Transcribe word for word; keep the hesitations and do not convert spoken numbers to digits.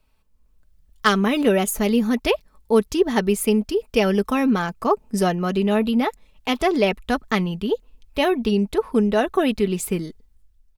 আমাৰ ল'ৰা ছোৱালীহঁতে অতি ভাবি চিন্তি তেওঁলোকৰ মাকক জন্মদিনৰ দিনা এটা লেপটপ আনি দি তেওঁৰ দিনটো সুন্দৰ কৰি তুলিছিল।